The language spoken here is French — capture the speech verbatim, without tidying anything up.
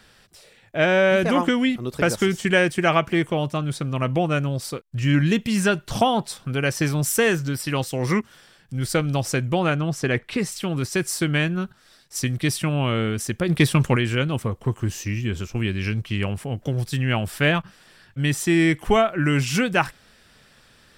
Euh, donc euh, oui, parce que tu l'as, tu l'as rappelé, Corentin, nous sommes dans la bande-annonce de l'épisode trente de la saison seize de Silence on joue. Nous sommes dans cette bande-annonce et la question de cette semaine, c'est une question, euh, c'est pas une question pour les jeunes, enfin quoi que si, ça se trouve il y a des jeunes qui en, continuent à en faire, mais c'est quoi le jeu d'arcade